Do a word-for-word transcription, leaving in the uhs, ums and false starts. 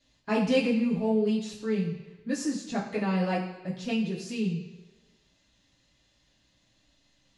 I dig a new hole each spring. Missus Chuck and I like a change of scene.